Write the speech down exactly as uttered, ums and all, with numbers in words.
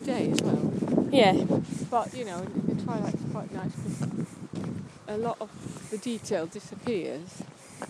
Day as well. Yeah. But, you know, in the twilight it's quite nice because a lot of the detail disappears.